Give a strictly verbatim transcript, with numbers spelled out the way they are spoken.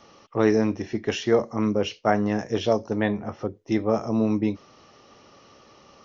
La identificació amb Espanya és altament afectiva amb un vincle emocional.